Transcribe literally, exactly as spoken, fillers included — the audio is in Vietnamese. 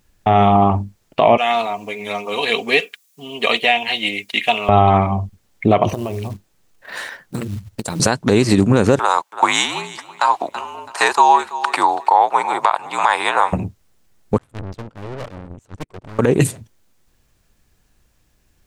À, tỏ ra là mình là người có hiểu biết, ừ, giỏi giang hay gì, chỉ cần là là bản thân mình thôi. Ừ. Cái cảm giác đấy thì đúng là rất là quý. Tao cũng thế thôi, kiểu có mấy người bạn như mày ấy là một phần trong cái gọi là sở thích của tao đấy.